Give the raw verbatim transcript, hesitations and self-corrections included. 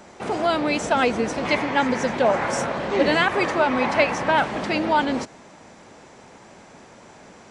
Different wormery sizes for different numbers of dogs, but an average wormery takes about between one and